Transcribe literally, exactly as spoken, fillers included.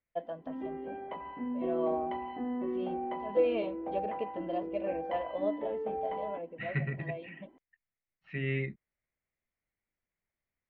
a tanta gente. Pero, pues sí, chance, yo creo que tendrás que regresar otra vez a Italia para que puedas ganar ahí. Sí,